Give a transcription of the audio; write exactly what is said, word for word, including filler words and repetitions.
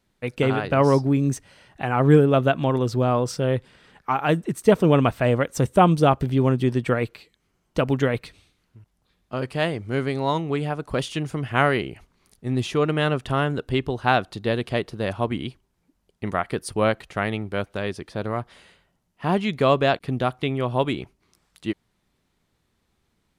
It gave ah, it Balrog yes. wings, and I really love that model as well. So I, I, it's definitely one of my favorites. So thumbs up if you want to do the Drake, double Drake. Okay, moving along, we have a question from Harry. In the short amount of time that people have to dedicate to their hobby, in brackets, work, training, birthdays, et cetera, how do you go about conducting your hobby? Do you...